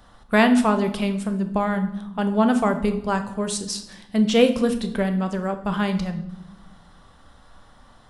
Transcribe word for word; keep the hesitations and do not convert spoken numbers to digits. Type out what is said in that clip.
Grandfather came from the barn on one of our big black horses, and Jake lifted grandmother up behind him.